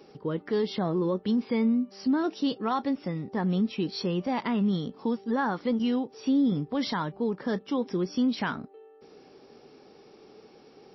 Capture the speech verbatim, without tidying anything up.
国歌手罗宾森 Smokey Robinson 的名曲《谁在爱你》Who's Lovin' You 吸引不少顾客驻足欣赏。